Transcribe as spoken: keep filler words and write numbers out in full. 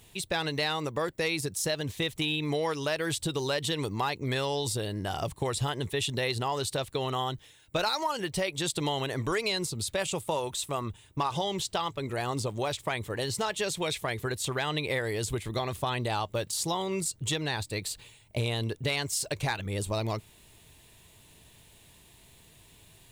He's pounding down the birthdays at seven fifty. More letters to the legend with Mike Mills and, uh, of course, hunting and fishing days and all this stuff going on. But I wanted to take just a moment and bring in some special folks from my home stomping grounds of West Frankfort. And it's not just West Frankfort, it's surrounding areas, which we're going to find out. But Sloan's Gymnastics and Dance Academy is what I'm going to